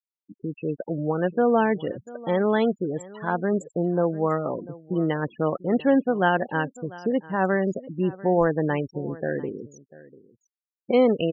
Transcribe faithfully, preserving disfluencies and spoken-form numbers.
features one of the largest and lengthiest caverns in the world. The natural entrance allowed access to the caverns before the nineteen thirties. In